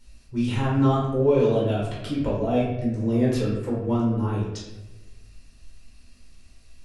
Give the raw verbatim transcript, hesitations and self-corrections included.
We have not oil enough to keep a light in the lantern for one night.